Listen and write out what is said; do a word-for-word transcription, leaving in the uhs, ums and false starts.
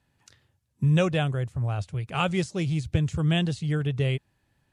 No downgrade from last week. Obviously, he's been tremendous year to date.